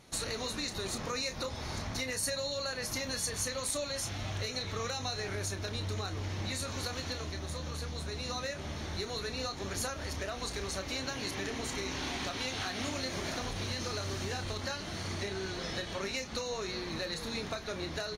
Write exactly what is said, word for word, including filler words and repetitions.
Hemos visto en su proyecto, tiene cero dólares, tiene cero soles en el programa de reasentamiento humano. Y eso es justamente lo que nosotros hemos venido a ver y hemos venido a conversar. Esperamos que nos atiendan y esperemos que también anulen, porque estamos pidiendo la nulidad total del, del proyecto y del estudio de impacto ambiental.